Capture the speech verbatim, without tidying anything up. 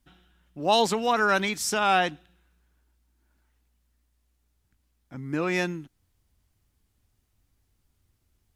walls of water on each side. A million